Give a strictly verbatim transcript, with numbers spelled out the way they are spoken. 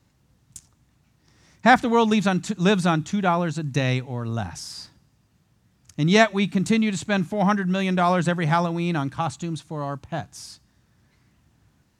Half the world lives on t- lives on two dollars a day or less. And yet we continue to spend four hundred million dollars every Halloween on costumes for our pets.